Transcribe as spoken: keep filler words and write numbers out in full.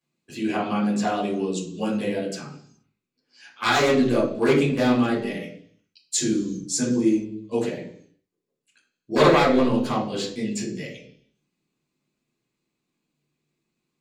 with you how my mentality was one day at a time. I ended up breaking down my day to simply, okay, what do I want to accomplish in today?